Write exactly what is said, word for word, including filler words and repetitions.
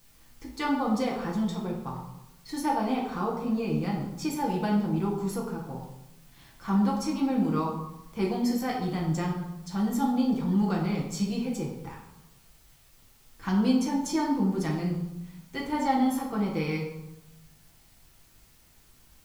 특정범죄 가중처벌법, 수사관의 가혹행위에 의한 치사 위반 혐의로 구속하고 감독 책임을 물어 대공수사 이 단장 전성민 경무관을 직위 해제했다. 강민창 치안본부장은 뜻하지 않은 사건에 대해